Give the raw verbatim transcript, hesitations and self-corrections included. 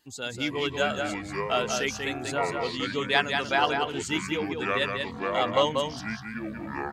So he really does uh, shake things up. Whether you go down in the valley with Ezekiel with the dead uh, bones,